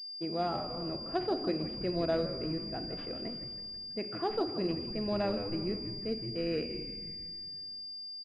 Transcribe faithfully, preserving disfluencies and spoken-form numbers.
はあの家族に来てもらうって言ったんですよね。で、家族に来てもらうって言ってて、